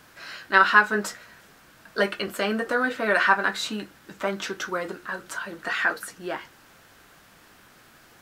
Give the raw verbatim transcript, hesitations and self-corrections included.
Now I haven't, like in saying that they're my favourite, I haven't actually ventured to wear them outside of the house yet.